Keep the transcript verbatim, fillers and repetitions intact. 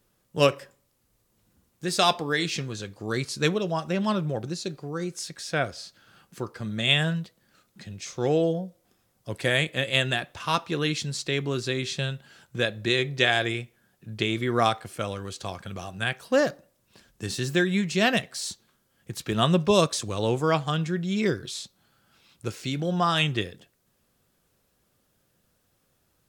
Look, this operation was a great, they would have want, they wanted more, but this is a great success for command, control, okay? And, and that population stabilization that Big Daddy Davy Rockefeller was talking about in that clip. This is their eugenics. It's been on the books well over a hundred years. The feeble-minded,